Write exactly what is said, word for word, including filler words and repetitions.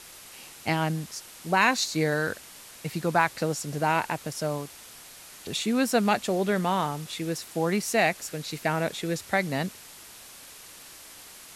And last year, if you go back to listen to that episode, she was a much older mom. She was forty-six when she found out she was pregnant.